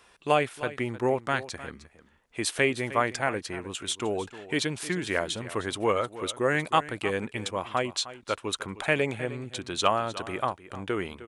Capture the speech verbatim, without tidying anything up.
Life had been brought back to him. His fading vitality was restored, his enthusiasm for his work was growing up again into a height that was compelling him to desire to be up and doing.